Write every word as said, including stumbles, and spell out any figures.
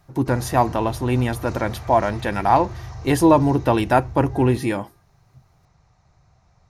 potencial de les línies de transport en general és la mortalitat per col·lisió.